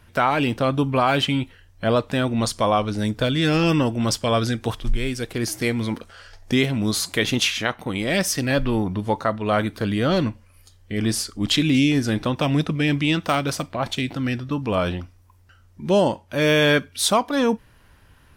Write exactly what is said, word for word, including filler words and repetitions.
Itália, então a dublagem ela tem algumas palavras em italiano, algumas palavras em português, aqueles termos, termos que a gente já conhece, né, do, do vocabulário italiano, eles utilizam, então tá muito bem ambientado essa parte aí também da dublagem. Bom, é, só para eu